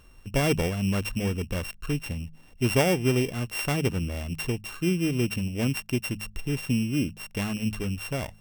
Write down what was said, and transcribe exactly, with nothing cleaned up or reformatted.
The Bible, and much more of the best preaching, is all really outside of a man till true religion once gets its piercing roots down into himself.